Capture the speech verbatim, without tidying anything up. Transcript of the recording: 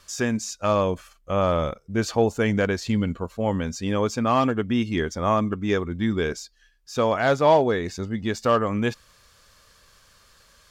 sense of uh, this whole thing that is human performance. You know, it's an honor to be here. It's an honor to be able to do this. So as always, as we get started on this